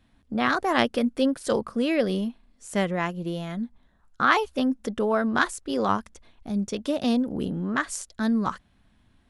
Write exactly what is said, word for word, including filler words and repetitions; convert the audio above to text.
"Now that I can think so clearly," said Raggedy Ann, "I think the door must be locked, and to get in we must unlock."